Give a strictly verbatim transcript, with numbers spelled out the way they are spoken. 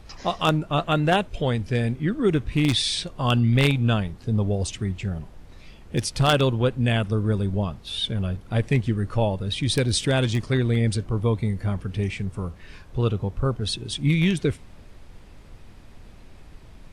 On, on that point, then, you wrote a piece on May ninth in the Wall Street Journal. It's titled, What Nadler Really Wants, and I, I think you recall this. You said his strategy clearly aims at provoking a confrontation for political purposes. You used the